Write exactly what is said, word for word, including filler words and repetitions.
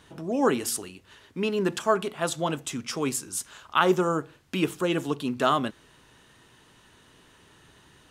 uproariously, meaning the target has one of two choices. Either be afraid of looking dumb and